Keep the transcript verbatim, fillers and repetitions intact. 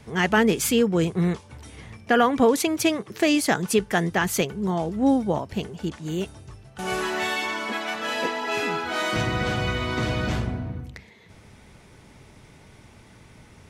艾巴尼斯會晤。特朗普聲稱非常接近達成俄烏和平協議。